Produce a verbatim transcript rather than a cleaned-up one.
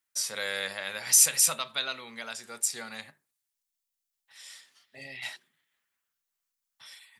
essere, eh, deve essere stata bella lunga la situazione. Eh,